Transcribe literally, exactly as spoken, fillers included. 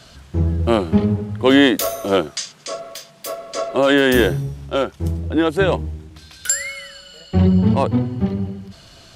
어, 거기, 예. 아, 예, 예. 예. 안녕하세요. 아,